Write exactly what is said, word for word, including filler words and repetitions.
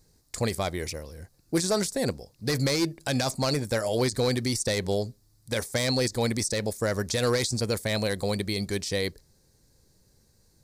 twenty-five years earlier, which is understandable. They've made enough money that they're always going to be stable. Their family is going to be stable forever. Generations of their family are going to be in good shape.